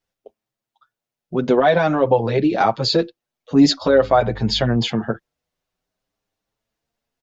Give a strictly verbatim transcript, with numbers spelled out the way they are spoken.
Would the right honourable lady opposite please clarify the concerns from her.